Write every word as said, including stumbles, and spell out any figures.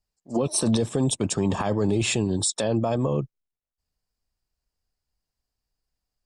What's the difference between hibernation and standby mode?